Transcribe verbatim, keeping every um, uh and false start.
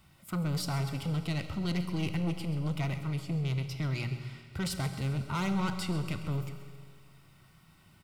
from both sides. We can look at it politically, and we can look at it from a humanitarian perspective. And I want to look at both